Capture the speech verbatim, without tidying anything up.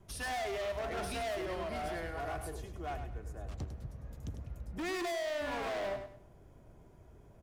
sei, eh, voglio sei ora. Ragazzi, cinque anni per sé. Dino!